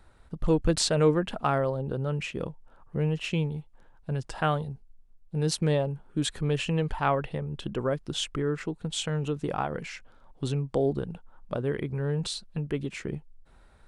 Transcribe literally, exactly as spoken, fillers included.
The Pope had sent over to Ireland a nuncio, Rinuccini, an Italian, and this man, whose commission empowered him to direct the spiritual concerns of the Irish, was emboldened by their ignorance and bigotry.